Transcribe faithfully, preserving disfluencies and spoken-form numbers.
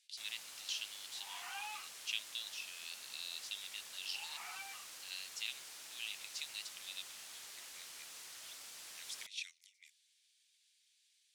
посмотреть на толщину самого. Чем толще э, самометная жила, э, тем более эффективны эти провода. Я встречал не